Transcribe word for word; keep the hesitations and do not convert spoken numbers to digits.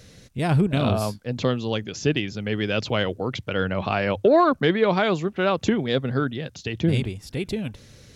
Yeah, who knows? Um, in terms of like the cities, and maybe that's why it works better in Ohio. Or maybe Ohio's ripped it out too. We haven't heard yet. Stay tuned. Maybe. Stay tuned.